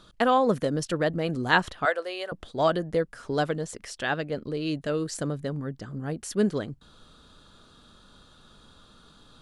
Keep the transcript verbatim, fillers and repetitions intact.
At all of them Mister Redmayne laughed heartily and applauded their cleverness extravagantly, though some of them were downright swindling.